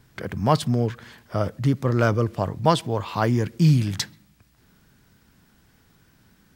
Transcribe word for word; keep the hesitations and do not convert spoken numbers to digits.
at a much more uh, deeper level for much more higher yield.